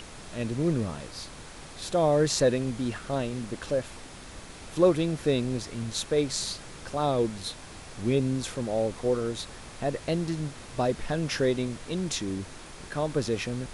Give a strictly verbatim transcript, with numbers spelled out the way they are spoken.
and moonrise, stars setting behind the cliff, floating things in space, clouds, winds from all quarters, had ended by penetrating into the composition